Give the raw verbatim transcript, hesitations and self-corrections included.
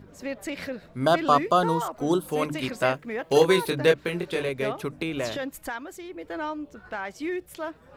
ਮੈਂ ਪਾਪਾ ਨੂੰ school phone ਕੀਤਾ, ਉਹ ਵੀ ਸਿੱਧੇ ਪਿੰਡ ਚਲੇ ਗਏ ਛੁੱਟੀ ਲੈਣ।